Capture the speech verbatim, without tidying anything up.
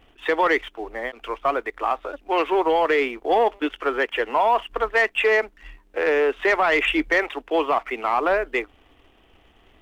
se vor expune într-o sală de clasă, în jurul orei optsprezece nouăsprezece se va ieși pentru poza finală de